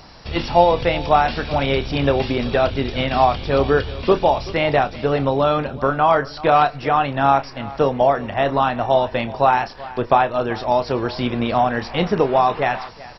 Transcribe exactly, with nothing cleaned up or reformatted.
It's Hall of Fame class for twenty eighteen that will be inducted in October. Football standouts Billy Malone, Bernard Scott, Johnny Knox, and Phil Martin headline the Hall of Fame class, with five others also receiving the honors. Into the Wildcats